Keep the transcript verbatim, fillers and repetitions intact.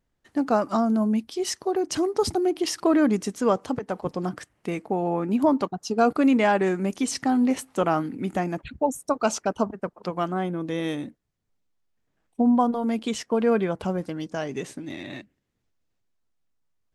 なんか、あの、メキシコ料、ちゃんとしたメキシコ料理、実は食べたことなくて、こう、日本とか違う国であるメキシカンレストランみたいなタコスとかしか食べたことがないので、本場のメキシコ料理は食べてみたいですね。